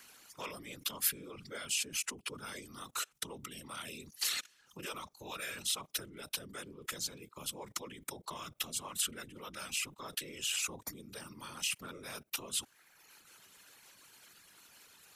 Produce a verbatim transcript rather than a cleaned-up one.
valamint a föld belső struktúráinak problémái. Ugyanakkor szakterületen belül kezelik az orrpolipokat, az arcüreggyulladásokat és sok minden más mellett az